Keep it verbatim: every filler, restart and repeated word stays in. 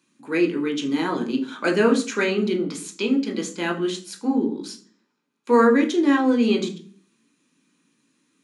Great originality are those trained in distinct and established schools. For originality and